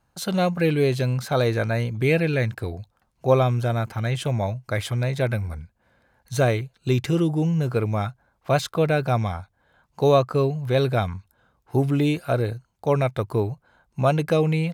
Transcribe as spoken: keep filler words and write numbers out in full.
सा-सोनाब रेलवेजों सालायजानाय बे रेललाइनखौ ग'लाम जाना थानाय समाव गायसननाय जादोंमोन, जाय लैथोरुगुं नोगोरमा वास्को दा गामा, गोवाखौ बेलगाम, हुबली आरो कर्नाटकखौ मडगांवनि